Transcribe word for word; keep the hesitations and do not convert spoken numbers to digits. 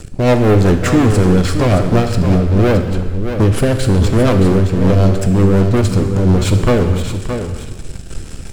While there is a truth in this thought not to be overlooked, the effects must now be recognized to be more distant than was supposed.